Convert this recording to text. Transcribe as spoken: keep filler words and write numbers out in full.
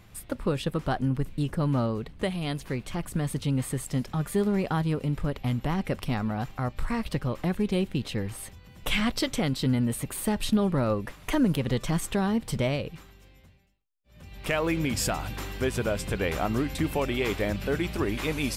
It's the push of a button with Eco Mode. The hands-free text messaging assistant, auxiliary audio input, and backup camera are practical everyday features. Catch attention in this exceptional Rogue. Come and give it a test drive today. Kelly Nissan. Visit us today on Route two forty-eight and thirty-three in East.